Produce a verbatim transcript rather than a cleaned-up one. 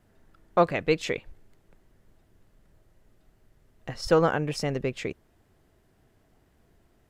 Okay, big tree. I still don't understand the big tree.